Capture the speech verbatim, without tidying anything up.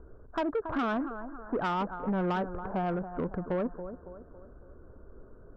Had a good time? She asked in a light, careless sort of voice.